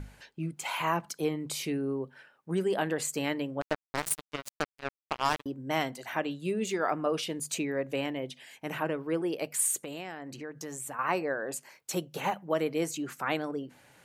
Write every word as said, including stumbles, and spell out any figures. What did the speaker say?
You tapped into really understanding what the messages from your body meant and how to use your emotions to your advantage and how to really expand your desires to get what it is you finally